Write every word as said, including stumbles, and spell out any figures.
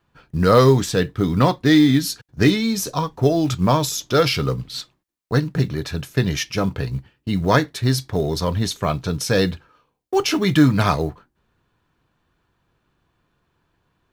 "No," said Pooh, "not these. These are called nasturtiums." When Piglet had finished jumping, he wiped his paws on his front and said, "What shall we do now?"